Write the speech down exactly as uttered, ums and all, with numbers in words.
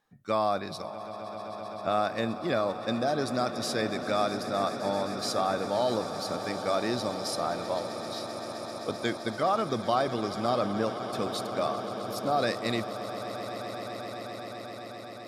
God is on. Uh, and, you know, and that is not to say that God is not on the side of all of us. I think God is on the side of all of us. But the, the God of the Bible is not a milquetoast God. It's not a any